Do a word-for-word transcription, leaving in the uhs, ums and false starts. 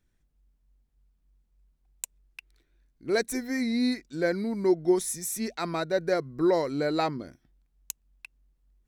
Ɣletivi ɣi le nu nogo si si amadede blɔ le la me.